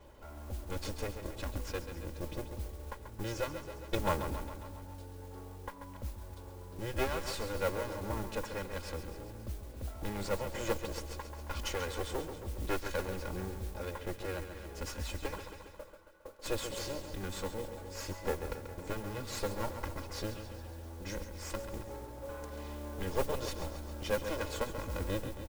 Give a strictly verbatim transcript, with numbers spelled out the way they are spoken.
Notre technique, celle des utopies, Lisa et moi-même. L'idéal serait d'avoir au moins une quatrième personne. Mais nous avons plusieurs pistes. Arthur et Soso, deux très bons amis avec lesquels ça serait super. Ce souci, ils ne sauront s'ils peuvent venir seulement à partir du cinq mai. Les rebondissements. J'ai appris la soirée dans la Bible